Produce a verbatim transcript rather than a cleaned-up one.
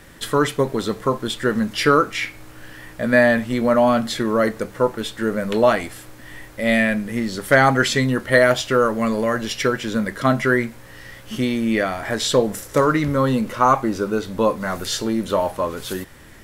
His first book was A Purpose-Driven Church, and then he went on to write The Purpose-Driven Life. And he's a founder, senior pastor at one of the largest churches in the country. He uh, has sold thirty million copies of this book now, the sleeves off of it. So you